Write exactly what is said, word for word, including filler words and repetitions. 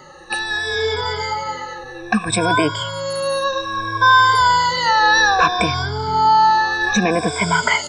तो मुझे वो देगी। अब दे जो मैंने तुझसे मांगा है।